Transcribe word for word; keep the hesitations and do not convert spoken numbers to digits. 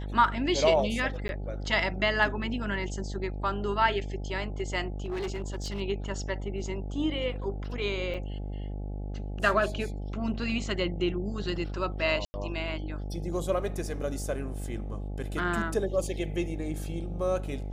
Ma invece Però New York, bello. Cioè, è bella come dicono, nel senso che quando vai effettivamente senti quelle sensazioni che ti aspetti di sentire, oppure da qualche sì, punto di vista ti è deluso e hai detto vabbè, no, c'è di meglio. Ti dico solamente sembra di stare in un film, perché ah. tutte le cose che vedi nei film che